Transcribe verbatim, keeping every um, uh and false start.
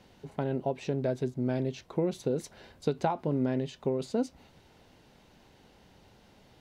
find an option that is manage courses. So tap on manage courses.